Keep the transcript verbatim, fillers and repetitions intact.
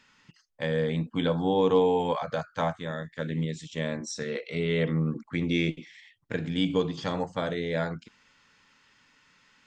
eh, in cui lavoro, adattati anche alle mie esigenze e mh, quindi prediligo, diciamo, fare anche